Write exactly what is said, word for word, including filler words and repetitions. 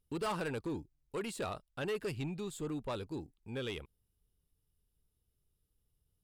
ఉదాహరణకు, ఒడిశా అనేక హిందూ స్వరూపాలకు నిలయం.